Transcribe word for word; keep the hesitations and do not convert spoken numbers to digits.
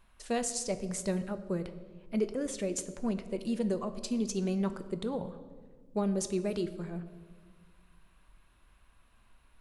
first stepping stone upward, and it illustrates the point that even though opportunity may knock at the door, one must be ready for her.